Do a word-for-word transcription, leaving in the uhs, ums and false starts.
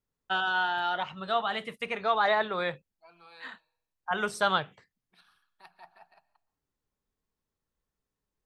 آه راح مجاوب عليه، تفتكر جاوب عليه قال له ايه؟ قال له ايه؟ قال له السمك.